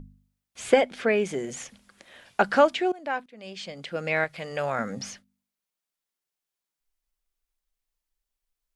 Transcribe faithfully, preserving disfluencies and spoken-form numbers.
Set phrases. A cultural indoctrination to American norms.